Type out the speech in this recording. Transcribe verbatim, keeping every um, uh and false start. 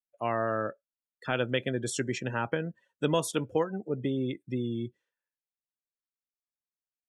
are kind of making the distribution happen. The most important would be the